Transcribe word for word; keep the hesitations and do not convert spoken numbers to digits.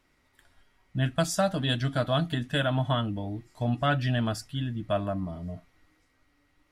Nel passato vi ha giocato anche il Teramo Handball, compagine maschile di pallamano.